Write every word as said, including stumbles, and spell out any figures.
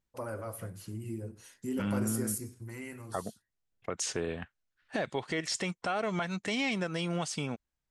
para levar a franquia, e ele aparecer Hum, assim algum- menos. pode ser. É, porque eles tentaram, mas não tem ainda nenhum assim.